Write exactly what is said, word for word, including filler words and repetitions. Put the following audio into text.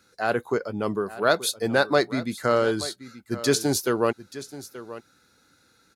adequate a number of adequate reps, and that might be because the distance they're running, the distance they're running.